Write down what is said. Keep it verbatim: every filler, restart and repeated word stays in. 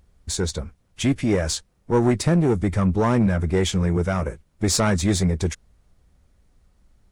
system, G P S, where we tend to have become blind navigationally without it, besides using it to